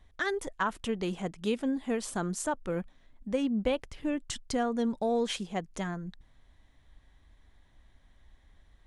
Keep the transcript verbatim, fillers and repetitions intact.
And after they had given her some supper, they begged her to tell them all she had done.